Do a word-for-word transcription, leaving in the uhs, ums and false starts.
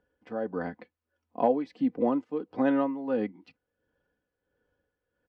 Tribrac. Always keep one foot planted on the leg.